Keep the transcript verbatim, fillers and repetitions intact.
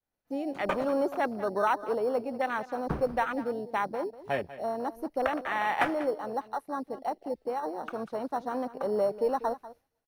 اديله نسب جرعات قليله جدا عشان الكبد عندي التعبان. آه نفس الكلام اقلل الاملاح اصلا في الاكل بتاعي عشان مش هينفع، عشان الكلى